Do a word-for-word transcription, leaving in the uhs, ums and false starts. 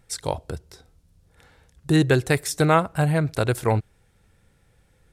skapet. Bibeltexterna är hämtade från